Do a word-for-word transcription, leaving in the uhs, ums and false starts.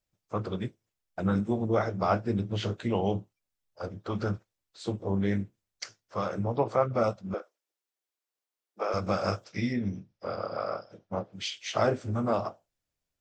الفتره دي. انا اليوم الواحد بعدي ال اتناشر كيلو اهو التوتال الصبح وليل. فالموضوع فعلا بقى بقى, بقى, بقى تقيل. بقى مش مش عارف ان انا